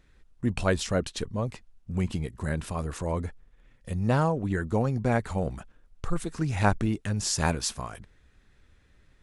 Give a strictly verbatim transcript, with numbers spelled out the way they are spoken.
replied Striped Chipmunk, winking at Grandfather Frog. "And now we are going back home, perfectly happy and satisfied."